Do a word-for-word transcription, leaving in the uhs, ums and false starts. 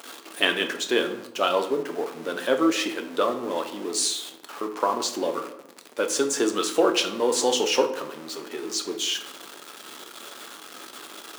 and interest in Giles Winterbourne than ever she had done while he was her promised lover. That since his misfortune, those social shortcomings of his, which